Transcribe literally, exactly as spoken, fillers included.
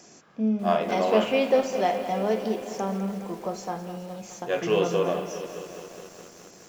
Mm, uh, in the especially those that never eat some glucosamine supplements.